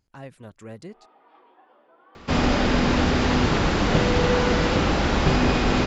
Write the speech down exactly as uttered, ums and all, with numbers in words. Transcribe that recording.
I've not read it.